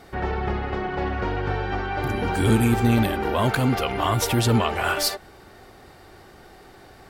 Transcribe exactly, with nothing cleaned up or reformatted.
Good evening and welcome to Monsters Among Us.